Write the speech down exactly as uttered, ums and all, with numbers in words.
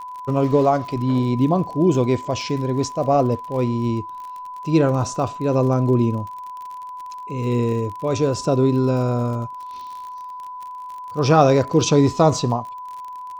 il gol anche di, di Mancuso che fa scendere questa palla e poi tira una sta affilata all'angolino. E poi c'era stato il Crociata che accorcia le distanze, ma